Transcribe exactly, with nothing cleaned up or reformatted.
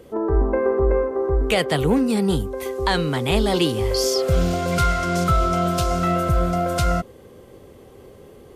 Catalunya nit, amb Manel Elias.